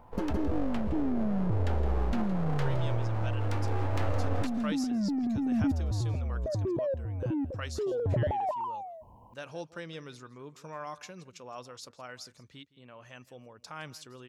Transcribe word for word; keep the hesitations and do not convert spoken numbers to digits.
Premium is embedded into, into those prices because they have to assume the market's going to go up during that price hold period, if you will. That hold premium is removed from our auctions, which allows our suppliers to compete, you know, a handful more times to really